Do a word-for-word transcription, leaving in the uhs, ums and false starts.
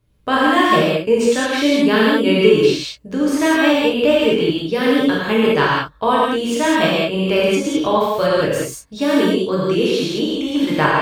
पहला है इंस्ट्रक्शन यानी निर्देश, दूसरा है इंटेग्रिटी यानी अखंडता और तीसरा है इंटेंसिटी ऑफ पर्पस यानी उद्देश्य की तीव्रता।